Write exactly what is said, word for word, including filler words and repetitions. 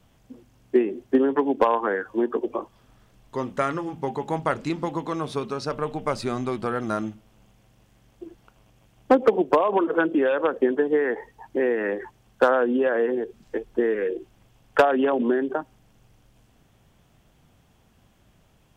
Sí, sí, muy preocupado, Javier, muy preocupado. Contanos un poco, compartí un poco con nosotros esa preocupación, doctor Hernán. Estoy preocupado por la cantidad de pacientes que eh, cada día es, este, cada día aumenta.